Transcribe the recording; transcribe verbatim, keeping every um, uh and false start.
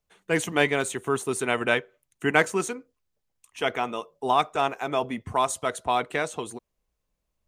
Thanks for making us your first listen every day. For your next listen, check on the Locked On M L B Prospects podcast. Host